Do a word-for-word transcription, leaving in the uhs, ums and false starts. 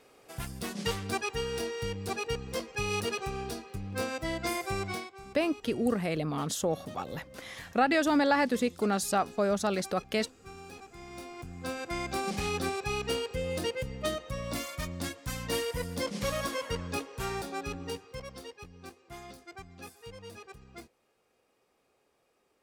Penkki urheilemaan sohvalle. Radio Suomen lähetysikkunassa voi osallistua keskusteluun.